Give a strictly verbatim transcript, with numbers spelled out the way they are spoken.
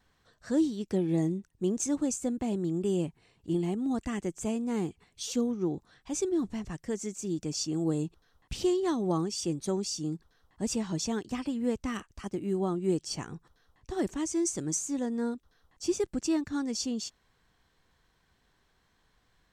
何以一个人明知会身败名裂，引来莫大的灾难羞辱，还是没有办法克制自己的行为，偏要往险中行，而且好像压力越大，他的欲望越强？到底发生什么事了呢？其实不健康的性